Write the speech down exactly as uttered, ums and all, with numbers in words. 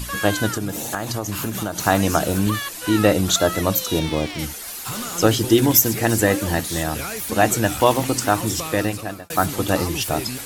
rechnete mit eintausendfünfhundert TeilnehmerInnen, die in der Innenstadt demonstrieren wollten. Solche Demos sind keine Seltenheit mehr. Bereits in der Vorwoche trafen sich Querdenker in der Frankfurter Innenstadt.